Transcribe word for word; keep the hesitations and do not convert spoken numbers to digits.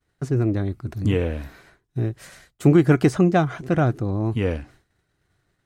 퍼센트 성장했거든요. 예. 예, 중국이 그렇게 성장하더라도 예.